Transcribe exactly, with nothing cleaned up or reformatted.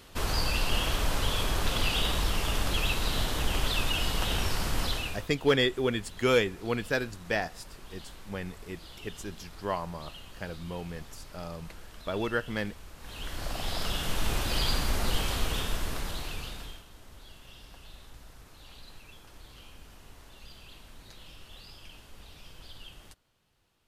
I think when it when it's good, when it's at its best, it's when it hits its drama kind of moments. Um, but I would recommend.